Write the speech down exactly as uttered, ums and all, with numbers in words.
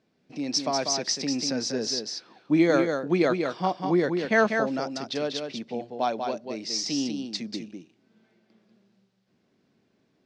Corinthians five sixteen says this: We are we are we are careful not to judge people by what they seem to be.